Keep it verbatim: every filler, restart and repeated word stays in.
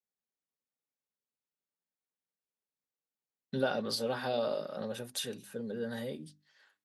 لا بصراحة، انا ما شفتش الفيلم ده نهائي.